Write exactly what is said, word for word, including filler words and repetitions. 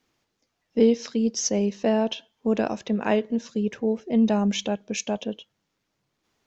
Wilfried Seyferth wurde auf dem Alten Friedhof in Darmstadt bestattet.